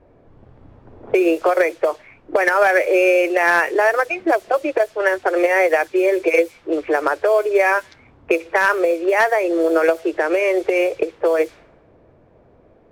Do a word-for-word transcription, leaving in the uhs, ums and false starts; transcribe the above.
Sí, correcto. Bueno, a ver, eh, la, la dermatitis atópica es una enfermedad de la piel que es inflamatoria, que está mediada inmunológicamente. Esto es